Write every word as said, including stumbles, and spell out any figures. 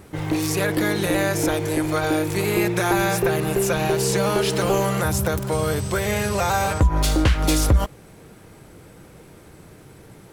В зеркале заднего вида останется все, что у нас с тобой было.